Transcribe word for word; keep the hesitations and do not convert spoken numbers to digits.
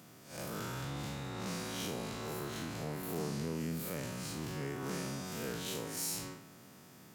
Or, or, or a million fans who hate Ram. There's like